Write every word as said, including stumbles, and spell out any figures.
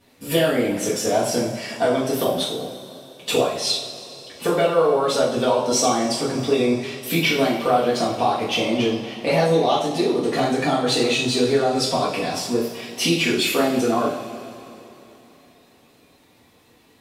Varying success, and I went to film school. Twice. For better or worse, I've developed a science for completing feature-length projects on Pocket Change, and it has a lot to do with the kinds of conversations you'll hear on this podcast with teachers, friends, and art.